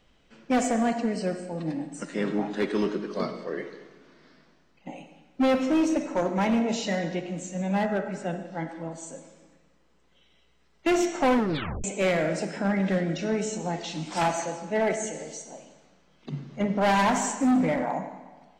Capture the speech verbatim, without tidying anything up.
Yes, I'd like to reserve four minutes. Okay, we'll take a look at the clock for you. Okay. May it please the court, my name is Sharon Dickinson and I represent Brent Wilson. This court takes errors occurring during jury selection process very seriously. In Brass and Barrel,